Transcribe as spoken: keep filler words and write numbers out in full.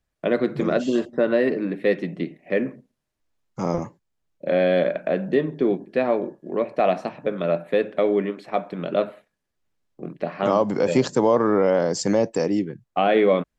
انا كنت مقدم ماشي. السنه اللي فاتت دي، حلو. اه. آه، قدمت وبتاع، ورحت على سحب الملفات. اول يوم سحبت الملف اه، وامتحنت. بيبقى فيه اختبار آه، سمات تقريبا. ايوه،